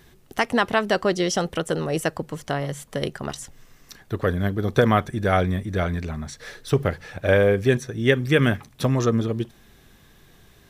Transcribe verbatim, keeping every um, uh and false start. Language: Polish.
Tak naprawdę około dziewięćdziesiąt procent moich zakupów to jest e-commerce. Dokładnie, no jakby no temat idealnie, idealnie dla nas. Super, e, więc je, wiemy, co możemy zrobić.